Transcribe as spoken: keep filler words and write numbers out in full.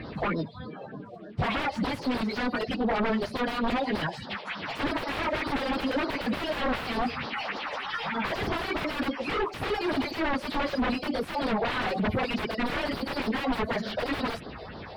Courtney. Perhaps destiny is reserved for the people who are willing to slow down long enough. Some of us are not working on anything that looks like a video right now. I just wonder right now that if you, some of you have been in a situation where you think that someone arrived before you did, but in reality, it doesn't go nowhere, but you're just